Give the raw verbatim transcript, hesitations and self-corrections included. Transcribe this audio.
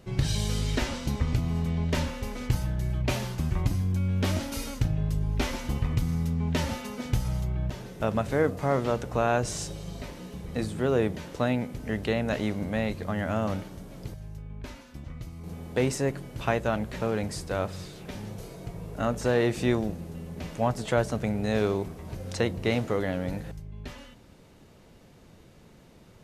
Uh, my favorite part about the class is really playing your game that you make on your own. Basic Python coding stuff. I would say if you want to try something new, take game programming.